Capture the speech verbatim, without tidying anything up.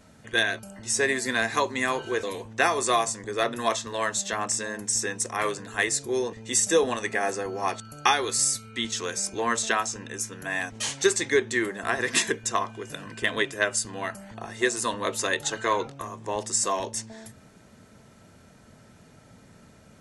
that he said he was going to help me out with. So that was awesome because I've been watching Lawrence Johnson since I was in high school. He's still one of the guys I watch. I was speechless. Lawrence Johnson is the man. Just a good dude. I had a good talk with him. Can't wait to have some more. Uh, he has his own website. Check out uh, Vault Assault.